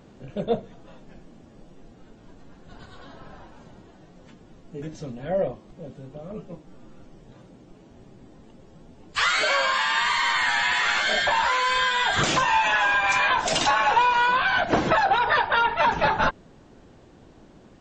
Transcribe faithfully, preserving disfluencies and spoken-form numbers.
It's so narrow at the bottom.